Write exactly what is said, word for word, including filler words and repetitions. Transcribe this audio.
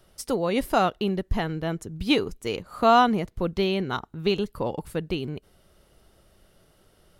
står ju för independent beauty, skönhet på dina villkor och för din.